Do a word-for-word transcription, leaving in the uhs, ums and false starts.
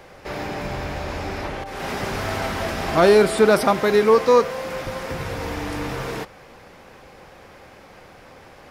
Air sudah sampai di lutut.